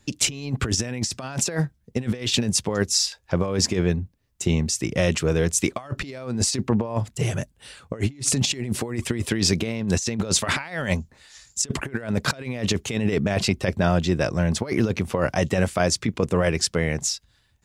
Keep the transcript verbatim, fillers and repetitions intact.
eighteen presenting sponsor. Innovation in sports have always given teams the edge, whether it's the R P O in the Super Bowl, damn it, or Houston shooting forty-three threes a game. The same goes for hiring. ZipRecruiter on the cutting edge of candidate matching technology that learns what you're looking for, identifies people with the right experience,